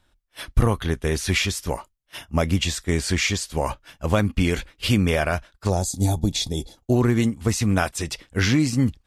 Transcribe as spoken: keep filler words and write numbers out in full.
Проклятое существо. Магическое существо. Вампир. Химера. Класс необычный. Уровень восемнадцать. Жизнь